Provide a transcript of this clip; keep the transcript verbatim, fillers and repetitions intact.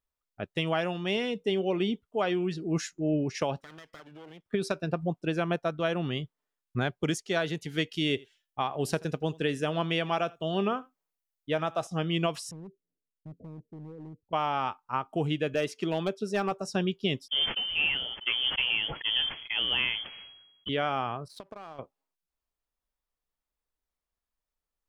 Aí tem o Ironman, tem o Olímpico, aí o, o, o Short é a metade do Olímpico e o setenta ponto três é a metade do Ironman, né? Por isso que a gente vê que a, o setenta ponto três é uma meia maratona e a natação é mil e novecentos, enquanto no Olímpico a, a corrida é dez quilômetros e a natação é mil e quinhentos. E a... só pra...